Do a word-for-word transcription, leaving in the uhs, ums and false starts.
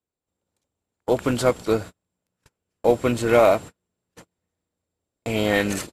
opens up the opens it up, and